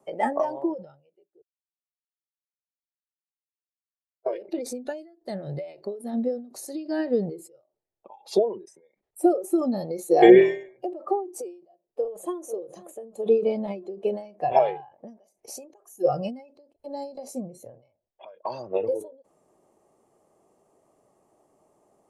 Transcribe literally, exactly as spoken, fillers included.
で、だんだん高度を上げていく。はい。やっぱり心配だったので、高山病の薬があるんですよ。あ、そうなんですね。そう、そうなんです。あの、えやっぱ高地だと酸素をたくさん取り入れないといけないかー、はい。ら、なんか心拍数を上げないといけないらしいんですよね。はい。ああ、なるで、ほそど。の